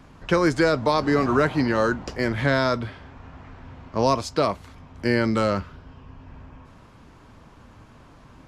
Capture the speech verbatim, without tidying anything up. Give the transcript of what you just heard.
Kelly's dad, Bobby, owned a wrecking yard and had a lot of stuff. And uh,